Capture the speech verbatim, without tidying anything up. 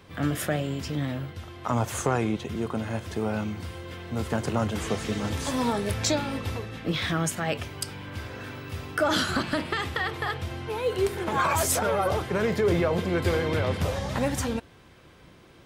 I'm afraid, you know. I'm afraid you're going to have to um, move down to London for a few months. Oh, you're joking. Yeah, I was like, God. I hate you for that. I can only do a yeah, I wouldn't do anyone else. I remember telling